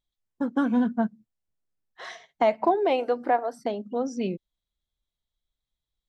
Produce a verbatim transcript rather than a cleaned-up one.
Recomendo para você, inclusive.